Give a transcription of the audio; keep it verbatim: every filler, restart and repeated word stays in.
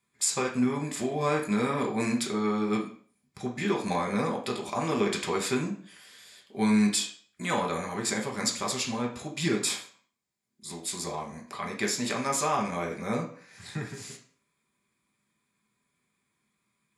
Ist halt nirgendwo halt, ne? Und äh, probier doch mal, ne? Ob das auch andere Leute toll finden. Und ja, dann habe ich es einfach ganz klassisch mal probiert. Sozusagen. Kann ich jetzt nicht anders sagen halt, ne?